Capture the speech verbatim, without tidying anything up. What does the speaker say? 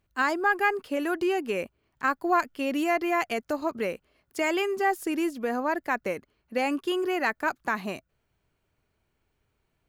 ᱟᱭᱢᱟᱜᱟᱱ ᱠᱷᱮᱞᱳᱰᱤᱭᱟᱹ ᱜᱮ ᱟᱠᱚᱣᱟᱜ ᱠᱮᱨᱤᱭᱟᱨ ᱨᱮᱭᱟᱜ ᱮᱛᱚᱦᱚᱵ ᱨᱮ ᱪᱮᱞᱮᱧᱡᱟᱨ ᱥᱤᱨᱤᱡᱽ ᱵᱮᱣᱦᱟᱨ ᱠᱟᱛᱮᱫ ᱨᱮᱝᱠᱤᱝ ᱨᱮ ᱨᱟᱠᱟᱵ ᱛᱟᱦᱮᱸ ᱾